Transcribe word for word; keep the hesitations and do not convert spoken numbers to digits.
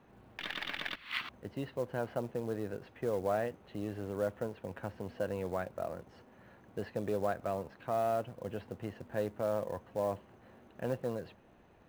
It's useful to have something with you that's pure white to use as a reference when custom setting your white balance. This can be a white balance card, or just a piece of paper or cloth, anything that's